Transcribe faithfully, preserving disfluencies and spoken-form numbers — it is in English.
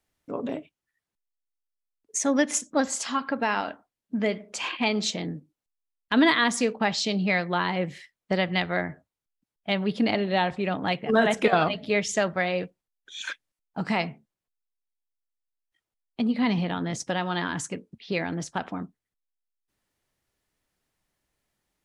all day. So let's let's talk about the tension. I'm going to ask you a question here live that I've never, and we can edit it out if you don't like that. Let's but I feel go. Like you're so brave. Okay. And you kind of hit on this, but I want to ask it here on this platform.